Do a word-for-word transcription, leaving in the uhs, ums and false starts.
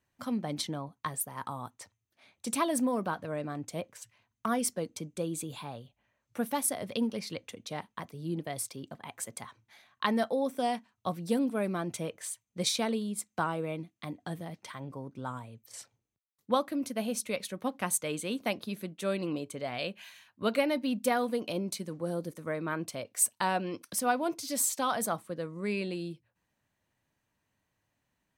conventional as their art. To tell us more about the Romantics, I spoke to Daisy Hay, Professor of English Literature at the University of Exeter, and the author of Young Romantics, The Shelleys, Byron and Other Tangled Lives. Welcome to the History Extra podcast, Daisy. Thank you for joining me today. We're going to be delving into the world of the Romantics. Um, so I want to just start us off with a really